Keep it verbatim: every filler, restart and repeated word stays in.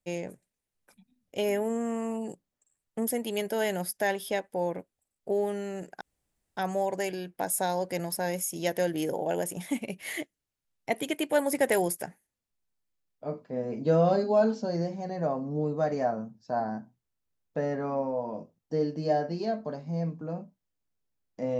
eh, eh, un, un sentimiento de nostalgia por un amor del pasado que no sabes si ya te olvidó o algo así. ¿A ti qué tipo de música te gusta? Ok, yo igual soy de género muy variado, o sea, pero del día a día, por ejemplo.